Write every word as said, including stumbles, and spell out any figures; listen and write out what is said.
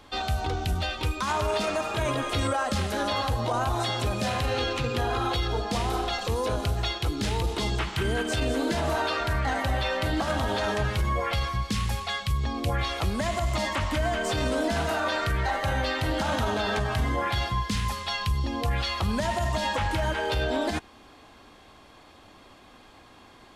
I wanna thank you right now for what you done. Thank you now for what you done. I'm never gonna forget you. Never, ever, oh no. I'm never gonna forget you. Never, ever, oh no. I'm never gonna forget.